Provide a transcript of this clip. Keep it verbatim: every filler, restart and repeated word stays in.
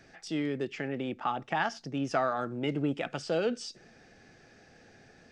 to the Trinity podcast. These are our midweek episodes.